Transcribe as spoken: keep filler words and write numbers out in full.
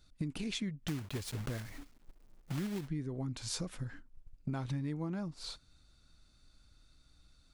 In case you do disobey, you will be the one to suffer, not anyone else.